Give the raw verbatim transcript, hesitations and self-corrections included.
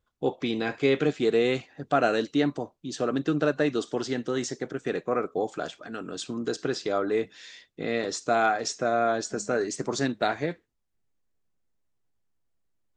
opina que prefiere parar el tiempo y solamente un treinta y dos por ciento dice que prefiere correr como Flash. Bueno, no es un despreciable eh, esta, esta, esta, esta- este porcentaje.